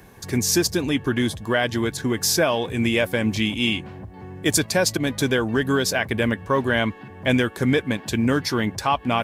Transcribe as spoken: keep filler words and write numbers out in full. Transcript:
consistently produced graduates who excel in the F M G E. It's a testament to their rigorous academic program and their commitment to nurturing top-notch